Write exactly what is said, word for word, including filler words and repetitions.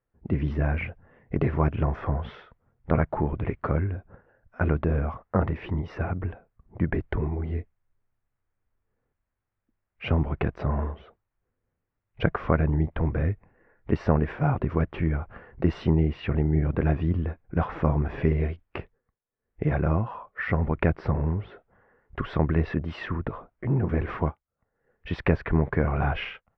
des visages et des voix de l'enfance, dans la cour de l'école, à l'odeur indéfinissable du béton mouillé. Chambre quatre cent onze. Chaque fois la nuit tombait, laissant les phares des voitures dessiner sur les murs de la ville leurs formes féeriques. Et alors, chambre quatre cent onze, tout semblait se dissoudre une nouvelle fois, jusqu'à ce que mon cœur lâche